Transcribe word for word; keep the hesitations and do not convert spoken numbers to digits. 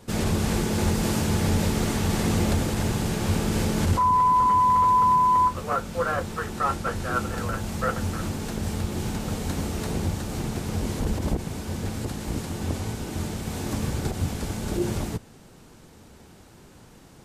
four dash three Prospect Avenue and Birmingham.